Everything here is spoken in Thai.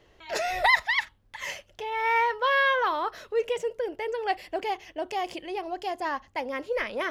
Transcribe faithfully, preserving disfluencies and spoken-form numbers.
แกบ้าเหรออุ้ยแกฉันตื่นเต้นจังเลยแล้วแกแล้วแกคิดหรือยังว่าแกจะแต่งงานที่ไหนอะ